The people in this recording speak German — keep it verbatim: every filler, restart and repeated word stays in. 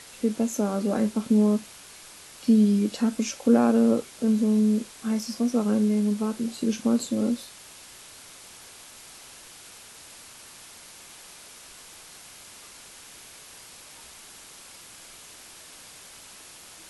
viel besser. Also einfach nur die Tafel Schokolade in so ein heißes Wasser reinlegen und warten, bis sie geschmolzen ist.